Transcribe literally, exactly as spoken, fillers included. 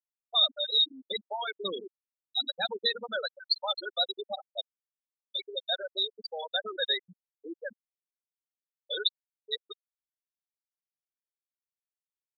Mama is Big Boy Blue on the Cavalcade of America, sponsored by the DuPont Company. Making a better thing for better living. Who can? First, it's